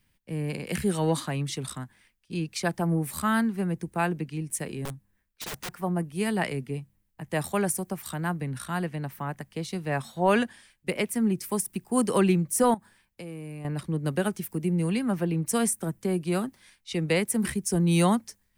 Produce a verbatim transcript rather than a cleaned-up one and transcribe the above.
איך ייראו החיים שלך. כי כשאתה מאובחן ומטופל בגיל צעיר, כשאתה כבר מגיע להגה, אתה יכול לעשות הבחנה בינך לבין הפרעת הקשב, ויכול בעצם לתפוס פיקוד או למצוא, אנחנו נדבר על תפקודים ניהולים, אבל למצוא אסטרטגיות שהן בעצם חיצוניות,